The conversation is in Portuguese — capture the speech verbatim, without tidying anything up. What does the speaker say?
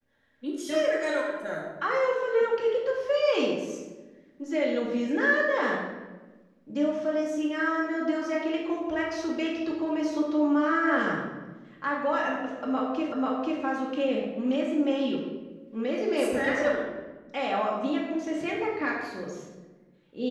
Eu, Mentira, garota! aí eu falei, o que que tu fez? Diz ele, não fiz nada. Daí eu falei assim, ah, meu Deus, é aquele complexo B que tu começou a tomar. Agora, ma- o que, ma- o que faz o quê? Um mês e meio. Um mês e meio, porque se eu, Sério? é, ó, vinha com sessenta cápsulas.